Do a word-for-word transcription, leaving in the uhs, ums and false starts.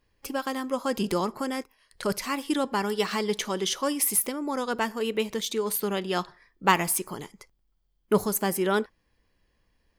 تیم قلمروها دیدار کند تا طرحی را برای حل چالش‌های سیستم مراقبت‌های بهداشتی استرالیا بررسی کنند. نخست وزیران